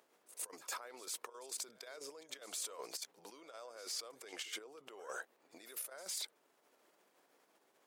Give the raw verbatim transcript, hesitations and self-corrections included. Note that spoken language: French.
From timeless pearls to dazzling gemstones, Blue Nile has something she'll adore. Need it fast?